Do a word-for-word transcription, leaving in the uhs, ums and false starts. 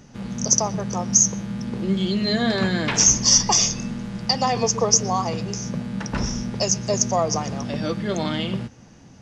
The stalker comes. No. And I'm of course lying. As as far as I know. I hope you're lying.